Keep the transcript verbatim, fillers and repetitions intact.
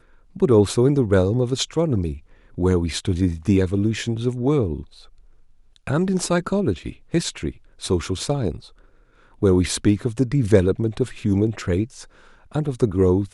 but also in the realm of astronomy, where we studied the evolutions of worlds, and in psychology, history, social science, where we speak of the development of human traits and of the growth